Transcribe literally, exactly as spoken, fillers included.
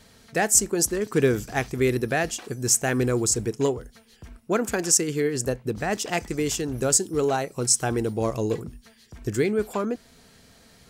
That sequence there could have activated the badge if the stamina was a bit lower. What I'm trying to say here is that the badge activation doesn't rely on stamina bar alone. The drain requirement